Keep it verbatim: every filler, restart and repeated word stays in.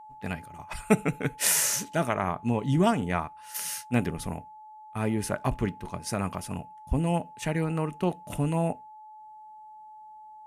ってないからだからもう言わんや、なんていうの、そのああいうさアプリとかでさ、なんかそのこの車両に乗るとこの